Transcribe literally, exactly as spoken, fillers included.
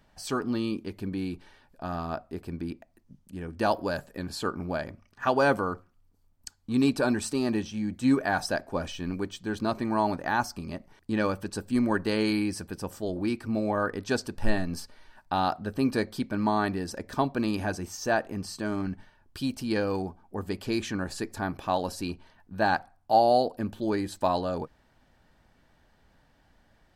Certainly, it can be uh, it can be you know dealt with in a certain way. However, you need to understand as you do ask that question, which there's nothing wrong with asking it. You know, if it's a few more days, if it's a full week more, it just depends. Uh, the thing to keep in mind is a company has a set in stone P T O or vacation or sick time policy that all employees follow.